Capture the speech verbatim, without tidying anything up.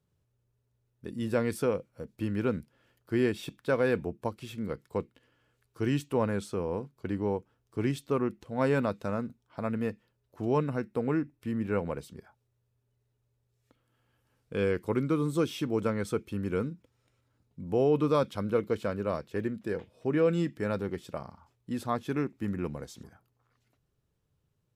이 장에서 비밀은 그의 십자가에 못 박히신 것, 곧 그리스도 안에서 그리고 그리스도를 통하여 나타난 하나님의 구원 활동을 비밀이라고 말했습니다. 에, 고린도전서 십오 장에서 비밀은 모두 다 잠잘 것이 아니라 재림 때 홀연히 변화될 것이라, 이 사실을 비밀로 말했습니다.